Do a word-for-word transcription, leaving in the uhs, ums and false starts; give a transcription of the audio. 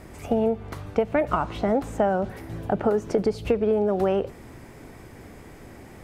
sixteen different options, so opposed to distributing the weight